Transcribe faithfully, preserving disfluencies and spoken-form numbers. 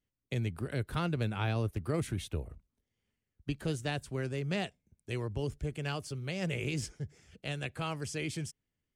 in the uh, condiment aisle at the grocery store, because that's where they met. They were both picking out some mayonnaise, and the conversations.